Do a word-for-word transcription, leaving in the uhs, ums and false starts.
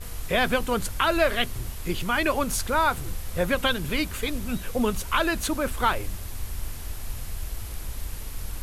Er wird uns alle retten. Ich meine uns Sklaven. Er wird einen Weg finden, um uns alle zu befreien.